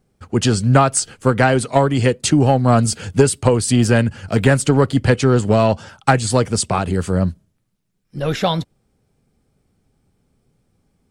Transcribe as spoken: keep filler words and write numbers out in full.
which is nuts for a guy who's already hit two home runs this postseason against a rookie pitcher as well. I just like the spot here for him. No Sean